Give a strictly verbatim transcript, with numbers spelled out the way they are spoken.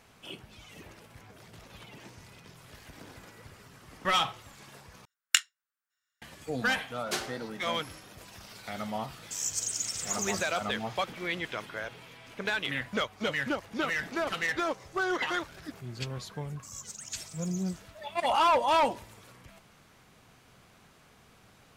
Bruh. Oh my god, fatally going. Panama. Panama. Who is that up Panama. there? Fuck you and your dumb crab. Come down here. No, no, here. no, no, here. no, Come here. no, wait, wait, wait. He's in our spawn. Let him live. Oh, oh, oh!